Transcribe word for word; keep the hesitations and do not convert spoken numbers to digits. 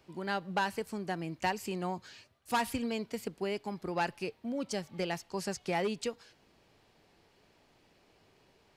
ninguna base fundamental, sino fácilmente se puede comprobar que muchas de las cosas que ha dicho